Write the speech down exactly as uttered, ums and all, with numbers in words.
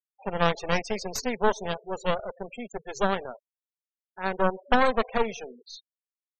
in the nineteen eighties, and Steve Wozniak was a, a computer designer. And on five occasions,